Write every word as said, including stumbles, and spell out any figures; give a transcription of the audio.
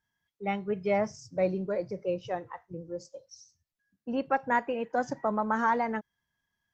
languages, bilingual education, at linguistics. Lipat natin ito sa pamamahala ng